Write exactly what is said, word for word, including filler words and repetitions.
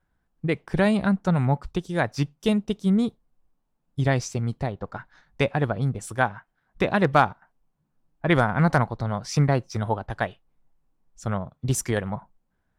で、クライアントの目的が実験的に依頼してみたいとかであればいいんですが、であれば、あるいはあなたのことの信頼値の方が高い。そのリスクよりも。